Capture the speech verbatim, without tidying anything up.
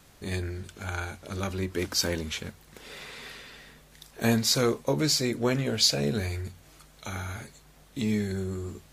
in uh, a lovely big sailing ship. And so obviously when you're sailing, uh, you